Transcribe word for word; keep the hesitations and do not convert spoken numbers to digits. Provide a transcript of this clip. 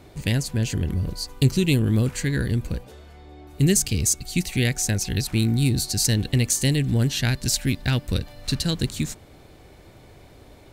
advanced measurement modes, including a remote trigger input. In this case, a Q three X sensor is being used to send an extended one-shot discrete output to tell the Q